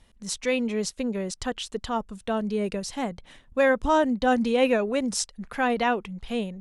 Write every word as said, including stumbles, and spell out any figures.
The stranger's fingers touched the top of Don Diego's head, whereupon Don Diego winced and cried out in pain.